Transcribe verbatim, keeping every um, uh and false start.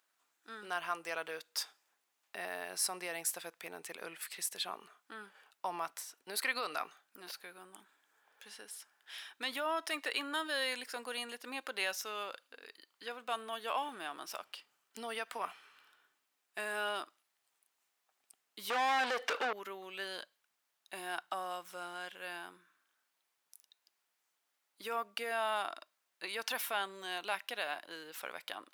Mm. När han delade ut eh, sonderingsstafettpinnen till Ulf Kristersson. Mm. Om att nu ska det gå undan. Nu ska det gå undan. Precis. Men jag tänkte innan vi liksom går in lite mer på det så jag vill bara noja av mig om en sak. Noja på. Uh, jag är lite orolig uh, över... Uh, jag, uh, jag träffade en läkare i förra veckan